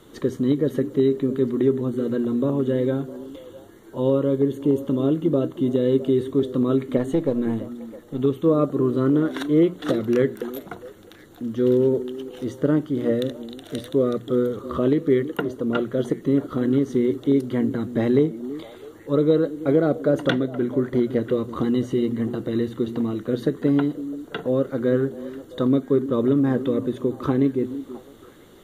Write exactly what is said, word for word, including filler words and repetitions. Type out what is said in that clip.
Discuss नहीं कर सकते क्योंकि वीडियो बहुत ज़्यादा लंबा हो जाएगा। और अगर इसके इस्तेमाल की बात की जाए कि इसको इस्तेमाल कैसे करना है, तो दोस्तों आप रोज़ाना एक टैबलेट जो इस तरह की है इसको आप खाली पेट इस्तेमाल कर सकते हैं खाने से एक घंटा पहले। और अगर अगर आपका स्टमक बिल्कुल ठीक है तो आप खाने से एक घंटा पहले इसको इस्तेमाल कर सकते हैं। और अगर स्टमक कोई प्रॉब्लम है तो आप इसको खाने के